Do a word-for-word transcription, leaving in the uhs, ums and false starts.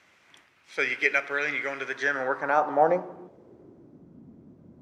So you're getting up early and you're going to the gym and working out in the morning?